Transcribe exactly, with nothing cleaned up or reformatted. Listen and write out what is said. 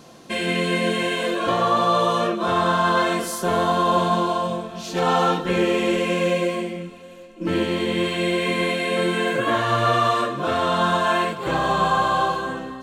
Lord, my soul shall be near.